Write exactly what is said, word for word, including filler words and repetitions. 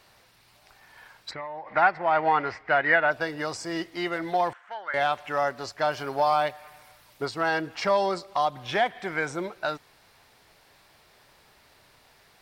So that's why I want to study it. I think you'll see even more fully after our discussion why Miz Rand chose objectivism as